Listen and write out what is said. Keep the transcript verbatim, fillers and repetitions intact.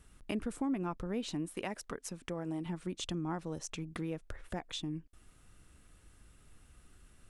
In performing operations, the experts of Dorlin have reached a marvelous degree of perfection.